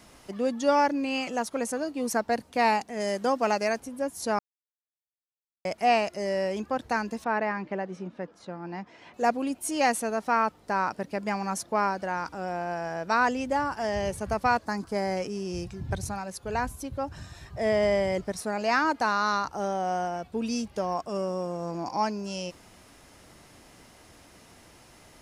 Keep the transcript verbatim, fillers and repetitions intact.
Due giorni la scuola è stata chiusa perché eh, dopo la derazzizzazione è eh, importante fare anche la disinfezione. La pulizia è stata fatta perché abbiamo una squadra eh, valida, eh, è stata fatta anche il personale scolastico, eh, il personale A T A ha eh, pulito eh, ogni